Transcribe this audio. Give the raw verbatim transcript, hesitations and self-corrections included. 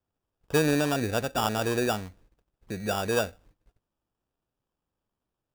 ช่วงนี้มันมาถึงราชการนะรู้หรือยังติดยาด้วย